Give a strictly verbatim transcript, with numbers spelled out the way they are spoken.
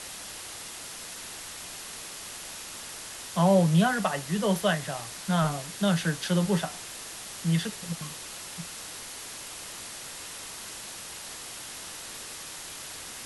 哦，你要是把鱼都算上，那那是吃的不少。你是